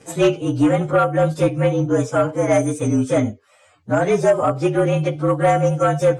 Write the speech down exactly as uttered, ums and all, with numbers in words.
Translate a given problem statement into a software as a solution. Knowledge of object-oriented programming concept